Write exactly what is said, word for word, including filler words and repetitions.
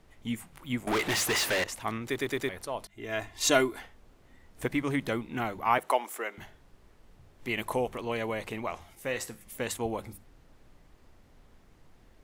You've you've witnessed this firsthand. It's odd. Yeah. So, for people who don't know, I've gone from being a corporate lawyer working, well, first of, first of all working